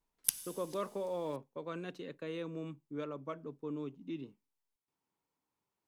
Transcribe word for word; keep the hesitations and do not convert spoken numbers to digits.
suko gorko o koko nati e kaye mum welo baɗɗo ponoji ɗiɗi